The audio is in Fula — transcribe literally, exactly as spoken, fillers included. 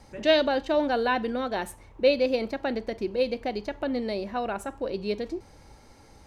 joyobal cowgal laabi nogas ɓeyde hen capanɗe tati ɓeyde kadi capanɗe nayyi hawra sappo e jeetati